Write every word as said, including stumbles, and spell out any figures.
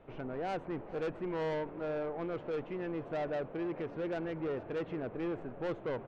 jasni. Recimo ono što je činjenica da otprilike svega negdje trećina, trideset posto